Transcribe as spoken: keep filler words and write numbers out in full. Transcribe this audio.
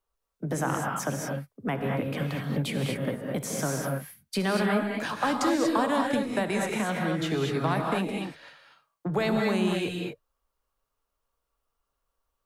bizarre, sort of maybe a bit counterintuitive, but it's sort of, do you know what I mean? I do. I don't think that is counterintuitive. I think when we